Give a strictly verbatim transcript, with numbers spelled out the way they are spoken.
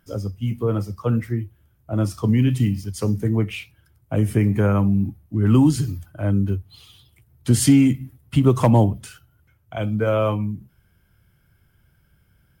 as a people and as a country and as communities. It's something which I think um, we're losing. And to see people come out and um,